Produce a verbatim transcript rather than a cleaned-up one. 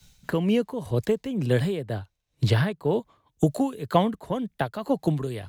ᱠᱟᱹᱢᱤᱭᱟᱹ ᱠᱚ ᱦᱚᱛᱮᱛᱮᱧ ᱞᱟᱹᱲᱦᱟᱹᱭ ᱮᱫᱟ ᱡᱟᱦᱟᱸᱭ ᱠᱚ ᱩᱠᱩ ᱮᱠᱟᱣᱩᱱᱴ ᱠᱷᱚᱱ ᱴᱟᱠᱟ ᱠᱚ ᱠᱩᱢᱲᱩᱭᱟ ᱾